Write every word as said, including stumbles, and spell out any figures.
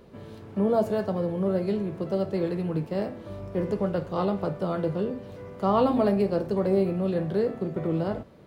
நூலாசிரியர் தமது முன்னுரையில் இப்புத்தகத்தை எழுதி முடிக்க எடுத்துக்கொண்ட காலம் பத்து ஆண்டுகள். காலம் வழங்கிய கருத்துக்கொடைய இந்நூல் என்று குறிப்பிட்டுள்ளார்.